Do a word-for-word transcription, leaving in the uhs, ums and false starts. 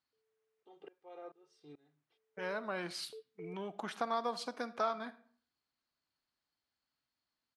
tão preparado assim, né? É, mas não custa nada você tentar, né?